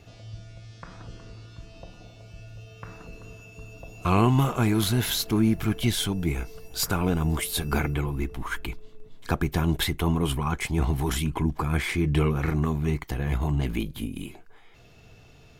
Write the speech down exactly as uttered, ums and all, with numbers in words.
Alma a Josef stojí proti sobě, stále na mužce Gardelovy pušky. Kapitán přitom rozvláčně hovoří k Lukáši Dlrnovi, kterého nevidí.